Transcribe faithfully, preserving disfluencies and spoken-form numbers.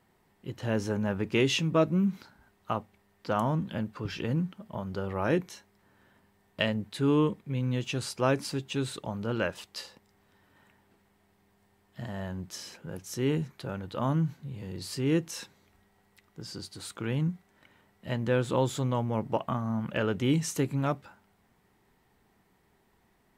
It has a navigation button, up, down and push in on the right, and two miniature slide switches on the left. And let's see, turn it on, here you see it. This is the screen, and there's also no more um, L E D sticking up.